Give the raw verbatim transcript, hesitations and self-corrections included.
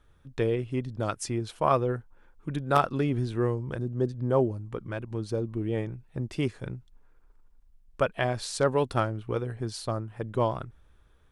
day he did not see his father, who did not leave his room and admitted no one but Mademoiselle Bourienne and Tikhon, but asked several times whether his son had gone.